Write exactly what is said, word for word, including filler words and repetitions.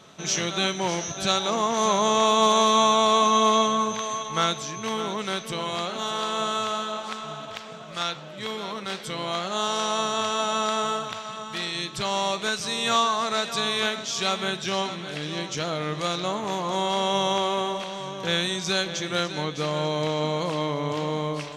شده مبتلا مجنون تو مدیون تو بی تا به زیارت یک شب جمعه کربلا ای ذکر مدام